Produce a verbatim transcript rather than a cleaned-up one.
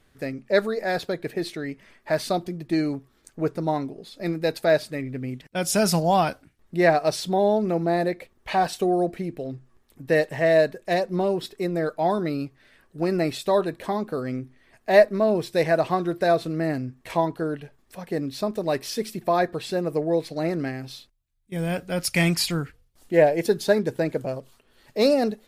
thing. Every aspect of history has something to do with the Mongols, and that's fascinating to me. That says a lot. Yeah, a small, nomadic, pastoral people that had, at most, in their army, when they started conquering, at most, they had one hundred thousand men, conquered fucking something like sixty-five percent of the world's landmass. Yeah, that that's gangster. Yeah, it's insane to think about. And